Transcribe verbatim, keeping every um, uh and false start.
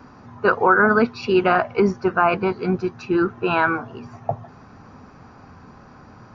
The order Lichida is divided into two families.